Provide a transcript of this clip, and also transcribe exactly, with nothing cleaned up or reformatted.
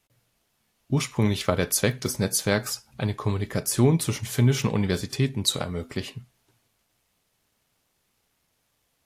Ursprünglich war der Zweck des Netzwerks, eine Kommunikation zwischen finnischen Universitäten zu ermöglichen.